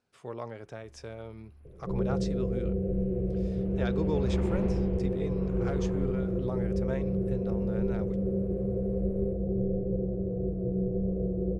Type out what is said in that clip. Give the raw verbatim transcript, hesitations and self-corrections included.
voor langere tijd um, accommodatie wil huren. Ja, Google is your friend. Typ in huis huren, langere termijn en dan uh, nou,